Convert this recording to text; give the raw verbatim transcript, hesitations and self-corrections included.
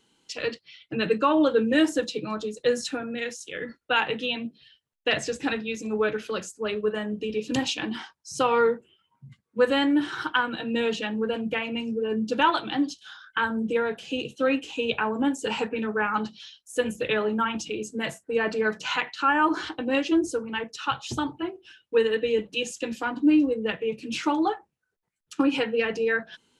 and that the goal of immersive technologies is to immerse you. But again, that's just kind of using the word reflexively within the definition. So within um, immersion, within gaming, within development, um, there are key, three key elements that have been around since the early nineties, and that's the idea of tactile immersion. So when I touch something, whether it be a desk in front of me, whether that be a controller, we have the idea